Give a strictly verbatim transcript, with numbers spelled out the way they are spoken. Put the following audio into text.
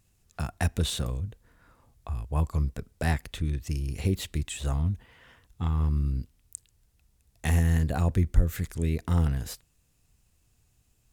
uh, episode. Uh, welcome back to the Hate Speech Zone. Um, and I'll be perfectly honest.